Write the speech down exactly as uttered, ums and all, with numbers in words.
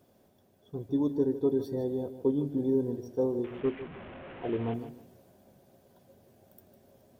Su antiguo territorio se halla hoy incluido en el estado de Gottorp, Alemania.